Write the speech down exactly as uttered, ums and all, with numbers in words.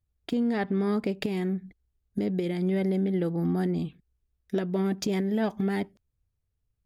ki ngat mo keken me bedo anywali me lobo moni labongo tyen lok ma